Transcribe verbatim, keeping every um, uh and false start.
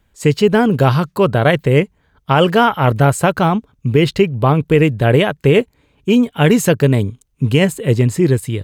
ᱥᱮᱪᱮᱫᱟᱱ ᱜᱟᱦᱟᱠ ᱠᱚ ᱫᱟᱨᱟᱭᱛᱮ ᱟᱞᱜᱟ ᱟᱨᱫᱟᱥ ᱥᱟᱠᱟᱢ ᱵᱮᱥᱴᱷᱤᱠ ᱵᱟᱝ ᱯᱮᱨᱮᱡ ᱫᱟᱲᱮᱭᱟᱜ ᱛᱮ ᱤᱧ ᱟᱹᱲᱤᱥ ᱟᱠᱟᱱᱟᱧ ᱾ (ᱜᱮᱥ ᱮᱡᱮᱱᱥᱤ ᱨᱟᱹᱥᱤᱭᱟᱹ)